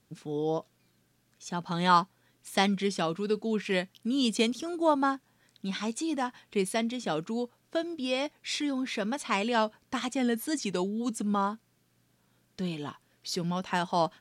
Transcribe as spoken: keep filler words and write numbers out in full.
福。小朋友，三只小猪的故事你以前听过吗？你还记得这三只小猪分别是用什么材料搭建了自己的屋子吗？对了，熊猫太后